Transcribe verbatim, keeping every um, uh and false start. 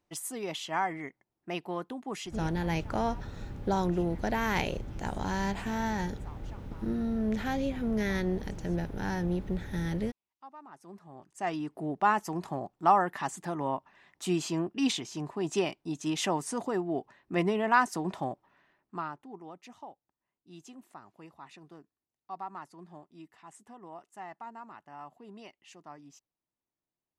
四月十二日美国东部时间สอนอะไรก็ลองดูก็ได้แต่ว่าถ้าอืมถ้าที่ทำงานอาจจะแบบว่ามีปัญหาเรื่อง奥巴马总统在与古巴总统劳尔卡斯特罗举行历史性会见以及首次会晤委内瑞拉总统马杜罗之后已经返回华盛顿奥巴马总统与卡斯特罗在巴拿马的会面受到一些